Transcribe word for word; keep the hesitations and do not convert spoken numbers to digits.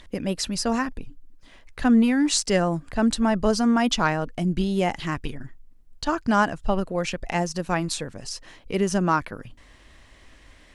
It makes me so happy. Come nearer still, come to my bosom, my child, and be yet happier. Talk not of public worship as divine service. It is a mockery.